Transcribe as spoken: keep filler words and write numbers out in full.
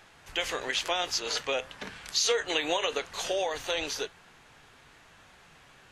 different responses, but certainly one of the core things that